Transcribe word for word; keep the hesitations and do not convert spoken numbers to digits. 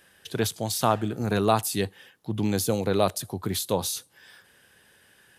Ești responsabil în relație cu Dumnezeu, în relație cu Hristos.